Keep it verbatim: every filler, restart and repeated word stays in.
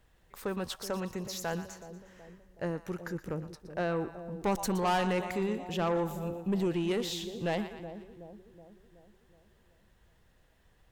que foi uma discussão muito interessante, uh, porque, pronto, o uh, bottom line é que já houve melhorias, não é?